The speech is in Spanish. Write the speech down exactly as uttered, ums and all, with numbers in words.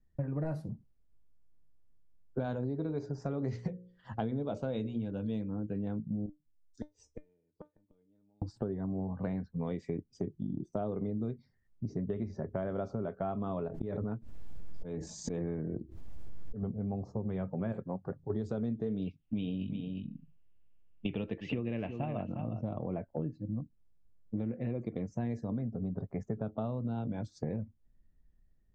el brazo. Claro, yo creo que eso es algo que a mí me pasaba de niño también, ¿no? Tenía mu- este, por ejemplo, venía el monstruo, digamos, Renzo, ¿no? Y, se- se- y estaba durmiendo y, y sentía que si sacaba el brazo de la cama o la pierna, pues el, el- el monstruo me iba a comer, ¿no? Pero curiosamente mi, mi, mi, mi protección era la sábana, ¿no? O sea, o la colcha, ¿no? Era lo era lo que pensaba en ese momento, mientras que esté tapado nada me va a suceder.